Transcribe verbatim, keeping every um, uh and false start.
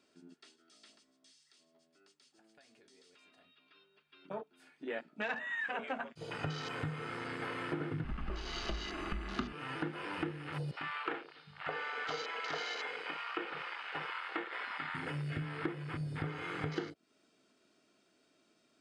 I think it would be a waste of time. Oh, yeah.